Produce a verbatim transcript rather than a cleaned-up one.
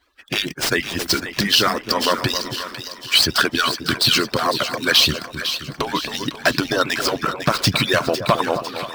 Et ça existe déjà dans un pays. Tu sais très bien de qui je parle, la Chine. Broglie a donné un exemple particulièrement parlant